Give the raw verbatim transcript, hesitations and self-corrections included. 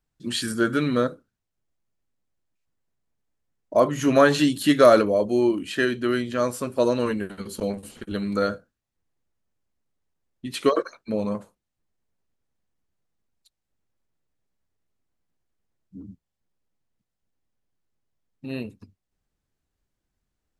Hiç izledin mi? Abi Jumanji iki galiba. Bu şey Dwayne Johnson falan oynuyor son filmde. Hiç görmedin mi onu? Hmm.